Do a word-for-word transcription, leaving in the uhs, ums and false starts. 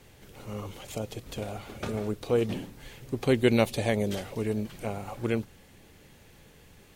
Um, I thought that uh, you know we played we played good enough to hang in there. We didn't uh, we didn't.